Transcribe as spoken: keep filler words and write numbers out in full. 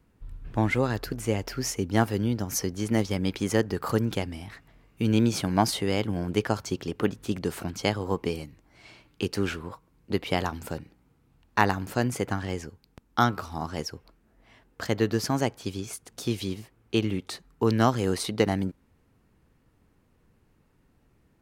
Bonjour à toutes et à tous et bienvenue dans ce dix-neuvième épisode de Chroniques amères, une émission mensuelle où on décortique les politiques de frontières européennes. Et toujours, depuis Alarmphone. Alarmphone, c'est un réseau, un grand réseau. Près de deux cents activistes qui vivent et luttent au nord et au sud de la Méditerranée.